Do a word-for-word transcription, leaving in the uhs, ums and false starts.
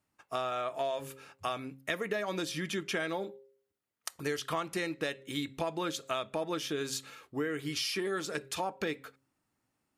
uh, of um, every day on this YouTube channel. There's content that he publish, uh, publishes where he shares a topic